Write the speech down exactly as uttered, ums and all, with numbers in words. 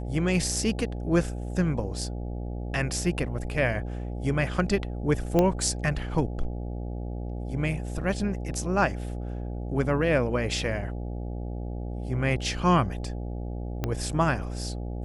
You may seek it with thimbles, and seek it with care. You may hunt it with forks and hope. You may threaten its life with a railway share. You may charm it with smiles.